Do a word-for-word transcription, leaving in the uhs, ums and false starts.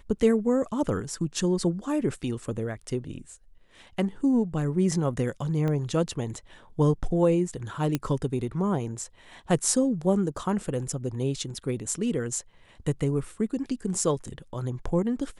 But there were others who chose a wider field for their activities, and who, by reason of their unerring judgment, well-poised and highly cultivated minds, had so won the confidence of the nation's greatest leaders that they were frequently consulted on important affairs